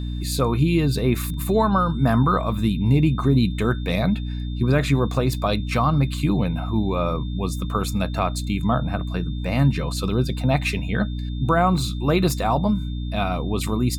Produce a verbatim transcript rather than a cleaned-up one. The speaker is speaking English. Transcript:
So he is a former member of the Nitty Gritty Dirt Band. He was actually replaced by John McEwen, who uh, was the person that taught Steve Martin how to play the banjo. So there is a connection here. Brown's latest album uh, was released